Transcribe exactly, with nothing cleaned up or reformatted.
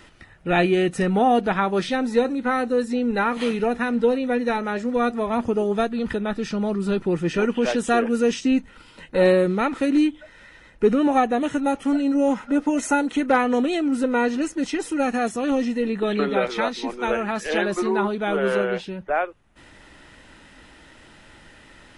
رأی اعتماد به حواشی هم زیاد میپردازیم، نقد و ایراد هم داریم، ولی در مجموع باید واقعا خدا قوت بگیم خدمت شما روزهای پرفشار رو پشت سر گذاشتید. من خیلی بدون مقدمه خدمتتون این رو بپرسم که برنامه امروز مجلس به چه صورت هست آقای حاجی دلیگانی؟ در چند شیفت قرار هست جلسه نهایی برگزار بشه؟ در